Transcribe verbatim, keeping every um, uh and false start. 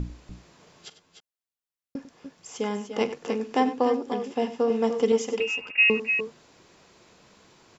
Sian Tek Teng Temple and Fairfield Methodist Secondary School.